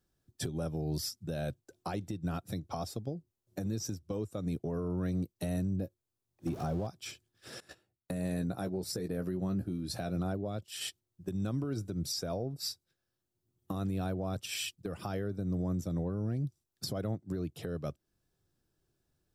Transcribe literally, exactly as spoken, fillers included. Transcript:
to levels that I did not think possible. And this is both on the Oura Ring and the iWatch. And I will say to everyone who's had an iWatch, the numbers themselves on the iWatch, they're higher than the ones on Oura Ring. So I don't really care about